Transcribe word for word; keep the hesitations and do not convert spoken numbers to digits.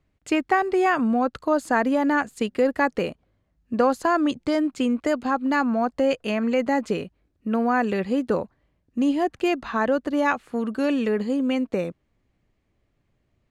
ᱪᱮᱛᱟᱱ ᱨᱮᱭᱟᱜ ᱢᱚᱛᱠᱚ ᱥᱟᱹᱨᱤᱭᱟᱱᱟᱜ ᱥᱤᱠᱟᱹᱨ ᱠᱟᱛᱮ, ᱫᱚᱥᱟ ᱢᱤᱫᱴᱟᱝ ᱪᱤᱱᱛᱟᱹ ᱵᱷᱟᱵᱱᱟ ᱢᱚᱛ ᱮ ᱮᱢ ᱞᱮᱫᱟ ᱡᱮ ᱱᱚᱣᱟ ᱞᱟᱹᱲᱦᱟᱹᱭ ᱫᱚ ᱱᱤᱦᱟᱹᱛ ᱜᱮ ᱵᱷᱟᱨᱚᱛ ᱨᱮᱭᱟᱜ ᱯᱷᱩᱨᱜᱟᱹᱞ ᱞᱟᱹᱲᱦᱟᱹᱭ ᱢᱮᱱᱛᱮ